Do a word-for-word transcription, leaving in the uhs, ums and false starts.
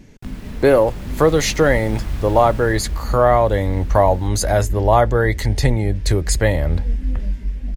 Bill further strained the library's crowding problems as the library continued to expand.